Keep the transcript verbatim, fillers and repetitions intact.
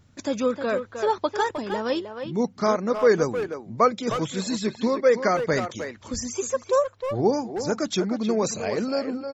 ته جوړ کړ څه وخت په کار پیلوي موږ کار نه پیلوو بلکې خصوصي سکتور به کار پیل کړي خصوصي سکتور هو ځکه چې موږ نو وسایل لرو